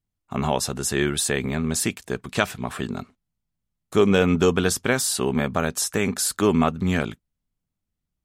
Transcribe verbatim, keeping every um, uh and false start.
Han hasade sig ur sängen med sikte på kaffemaskinen. Kunde en dubbel espresso med bara ett stänk skummad mjölk.